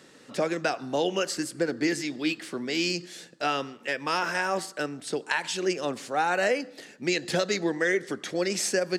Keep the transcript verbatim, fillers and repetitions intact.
Talking about moments, it's been a busy week for me um, at my house. Um, so actually on Friday, me and Tubby were married for twenty-seven